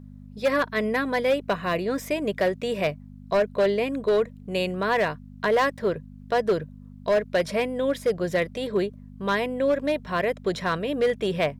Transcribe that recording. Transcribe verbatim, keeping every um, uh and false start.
यह अन्नामलई पहाड़ियों से निकलती है और कोल्लेनगोड, नेनमारा, अलाथुर, पदुर और पझयन्नूर से गुजरती हुई मायन्नूर में भारतपुझा में मिलती है।